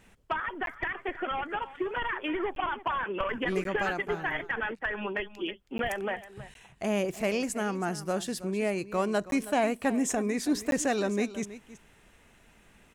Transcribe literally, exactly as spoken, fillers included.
Πάντα κάθε χρόνο, σήμερα λίγο παραπάνω. Γιατί λίγο ξέρω παραπάνω. Τι θα έκανα αν θα ήμουν εκεί. Ναι, ναι. Ε, θέλεις να μας δώσεις μία εικόνα τι θα έκανες αν ήσουν στη Θεσσαλονίκη?